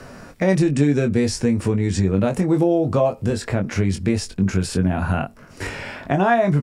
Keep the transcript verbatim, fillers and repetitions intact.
and to do the best thing for New Zealand. I think we've all got this country's best interests in our heart. And I am